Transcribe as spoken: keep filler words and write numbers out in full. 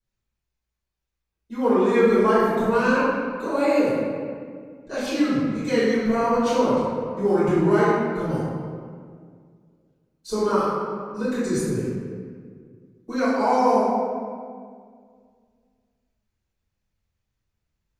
You want to live your life of crime? Go ahead. That's you. He gave you the power of choice. You want to do right? Come on. So now, look at this thing. We are all